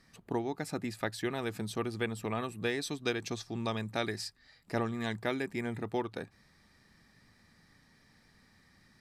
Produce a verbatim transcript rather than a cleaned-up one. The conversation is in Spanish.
provoca satisfacción a defensores venezolanos de esos derechos fundamentales. Carolina Alcalde tiene el reporte.